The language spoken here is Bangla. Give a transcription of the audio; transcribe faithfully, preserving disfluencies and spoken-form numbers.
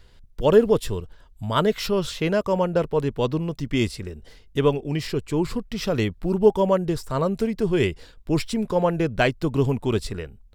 পরের বছর, মানেকশ সেনা কমান্ডার পদে পদোন্নতি পেয়েছিলেন এবং উনিশশো চৌষট্টি সালে পূর্ব কমান্ডে স্থানান্তরিত হয়ে পশ্চিম কমান্ডের দায়িত্ব গ্রহণ করেছিলেন।